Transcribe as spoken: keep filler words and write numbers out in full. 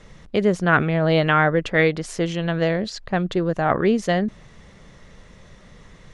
It is not merely an arbitrary decision of theirs, come to without reason.